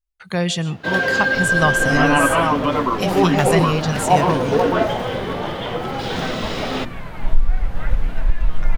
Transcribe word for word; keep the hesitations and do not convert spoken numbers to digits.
Prigozhin will cut his losses if he has any agency at all.